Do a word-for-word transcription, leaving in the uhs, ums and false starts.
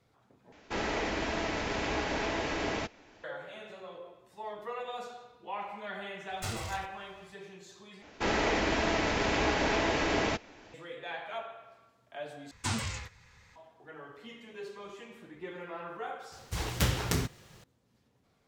Our hands on the floor in front of us, walking our hands down to a high plank position, squeezing right back up as we. We're going to repeat through this motion for the given amount of reps.